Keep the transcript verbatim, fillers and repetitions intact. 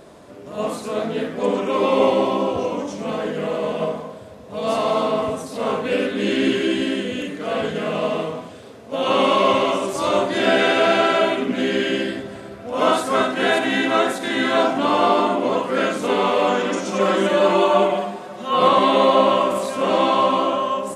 Ласка непорочная, ласка великая, ласка верных, ласка Перинойский одного отвязающая.